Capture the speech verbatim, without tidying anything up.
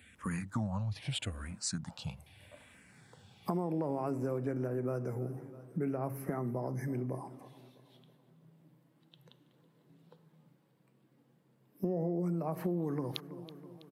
"Pray, go on with your story," said the king. أمر الله عز وجل عباده بالعفو عن بعضهم البعض، وهو العفو الغفور.